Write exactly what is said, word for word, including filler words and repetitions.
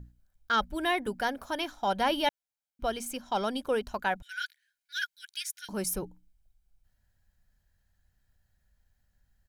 আপোনাৰ দোকানখনে সদায় ইয়াৰ return policy সলনি কৰি থকাৰ ফলত মই অতিষ্ঠ হৈছোঁ।